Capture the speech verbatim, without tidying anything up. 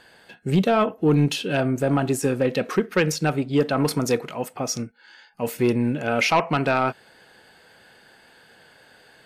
wieder. Und ähm, wenn man diese Welt der Preprints navigiert, dann muss man sehr gut aufpassen. Auf wen äh, schaut man da?